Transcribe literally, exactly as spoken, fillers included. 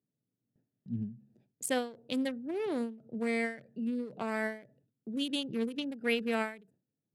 Mhm. So in the room where you are leaving you're leaving the graveyard